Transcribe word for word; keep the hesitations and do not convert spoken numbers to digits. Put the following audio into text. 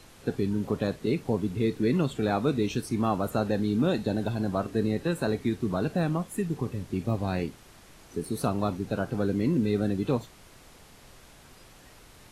පෙන්නුම් කොට ඇත්තේ කොවිඩ් හේතුවෙන් ඕස්ට්‍රේලියාව දේශ සීමා වසා දැමීම ජනගහන වර්ධනයට සැලකිය යුතු බලපෑමක් සිදු කොට ඇති බවයි. සෙසු සංවර්ධිත රටවල මෙන් මේ වන විට